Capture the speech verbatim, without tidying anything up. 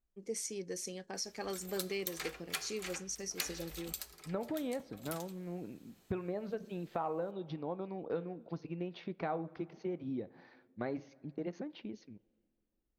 em tecido, assim. Eu faço aquelas bandeiras decorativas, não sei se você já viu. Não conheço, não, não pelo menos assim, falando de nome, eu não, eu não consegui identificar o que que seria, mas interessantíssimo.